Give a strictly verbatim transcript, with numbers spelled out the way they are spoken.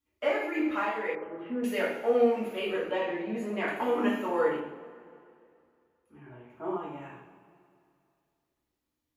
Every pirate can choose their own favorite letter using their own authority. And they're like, oh yeah.